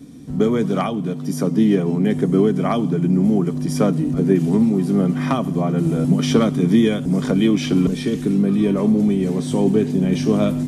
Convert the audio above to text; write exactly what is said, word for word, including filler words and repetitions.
بوادر عودة اقتصادية، وهناك بوادر عودة للنمو الاقتصادي، هذا مهم ويلزمنا نحافظوا على المؤشرات هذه وما نخليوش المشاكل المالية العمومية والصعوبات اللي نعيشوها